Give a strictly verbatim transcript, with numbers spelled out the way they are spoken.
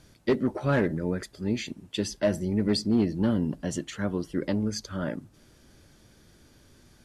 It required no explanation, just as the universe needs none as it travels through endless time.